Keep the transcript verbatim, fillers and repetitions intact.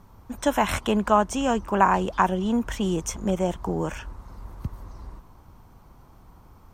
Gant o fechgyn godi o'i gwelyau ar yr un pryd, medde'r gŵr.